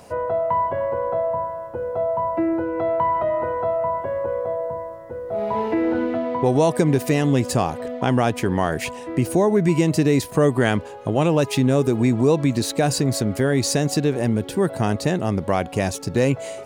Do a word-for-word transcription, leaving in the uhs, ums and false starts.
Well, welcome to Family Talk. I'm Roger Marsh. Before we begin today's program, I want to let you know that we will be discussing some very sensitive and mature content on the broadcast today.